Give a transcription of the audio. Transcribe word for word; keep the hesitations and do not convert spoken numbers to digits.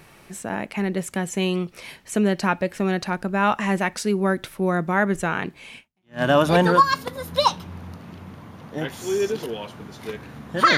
Uh, kind of discussing some of the topics I want to talk about, has actually worked for Barbizon. Yeah, that was when... It's a wasp with a stick! It's... Actually, it is a wasp with a stick. It is.